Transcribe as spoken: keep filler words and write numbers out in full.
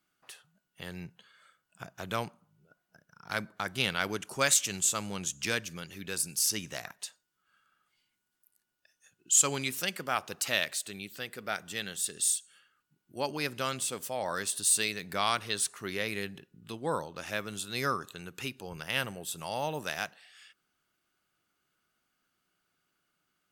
And I, I don't, I, again, I would question someone's judgment who doesn't see that. So when you think about the text and you think about Genesis, what we have done so far is to see that God has created the world, the heavens and the earth, and the people and the animals and all of that.